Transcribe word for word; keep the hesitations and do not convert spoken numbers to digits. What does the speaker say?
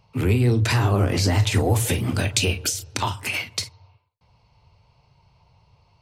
Real power is at your fingertips, Pocket.